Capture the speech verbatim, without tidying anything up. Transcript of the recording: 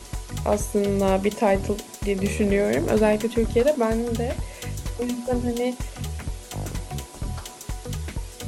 aslında bir title diye düşünüyorum. Özellikle Türkiye'de ben de. O yüzden hani